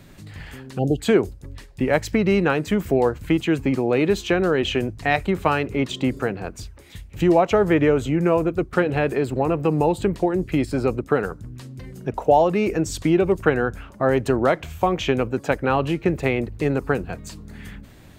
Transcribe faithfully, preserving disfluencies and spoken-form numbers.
Number two, the X P D nine twenty-four features the latest generation AccuFine H D printheads. If you watch our videos, you know that the printhead is one of the most important pieces of the printer. The quality and speed of a printer are a direct function of the technology contained in the printheads.